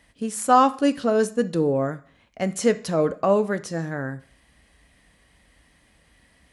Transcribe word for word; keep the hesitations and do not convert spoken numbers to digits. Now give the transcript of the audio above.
He softly closed the door and tiptoed over to her.